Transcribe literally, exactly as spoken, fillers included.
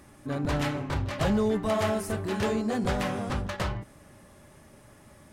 Nana, ano ba sa galoy nana?